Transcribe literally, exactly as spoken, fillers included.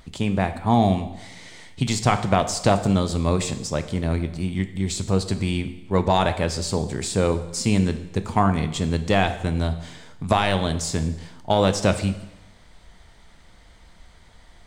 He came back home. He just talked about stuffing those emotions. Like, you know, you, you're, you're supposed to be robotic as a soldier. So seeing the, the carnage and the death and the violence and all that stuff, he